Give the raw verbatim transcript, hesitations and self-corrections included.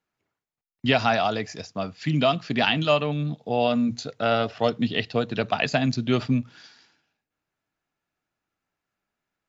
Ja, hi Alex, erstmal vielen Dank für die Einladung und äh, freut mich echt heute dabei sein zu dürfen.